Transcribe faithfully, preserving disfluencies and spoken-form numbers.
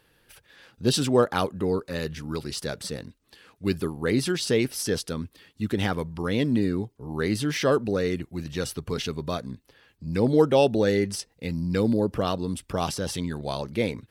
This is where Outdoor Edge really steps in. With the Razor Safe system, you can have a brand new razor sharp blade with just the push of a button. No more dull blades and no more problems processing your wild game.